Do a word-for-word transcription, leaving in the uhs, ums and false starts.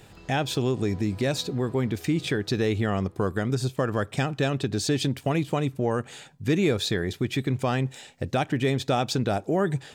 Absolutely. The guest we're going to feature today here on the program, this is part of our Countdown to Decision twenty twenty-four video series, which you can find at d r james dobson dot org.